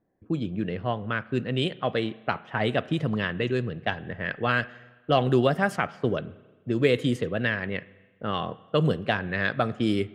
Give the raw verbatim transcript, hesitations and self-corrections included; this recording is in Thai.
ผู้หญิงอยู่ในห้องมากขึ้นอันนี้เอาไปปรับใช้กับที่ทำงานได้ด้วยเหมือนกันนะฮะว่าลองดูว่าถ้าสัดส่วนหรือเวทีเสวนาเนี่ยก็เหมือนกันนะฮะบางที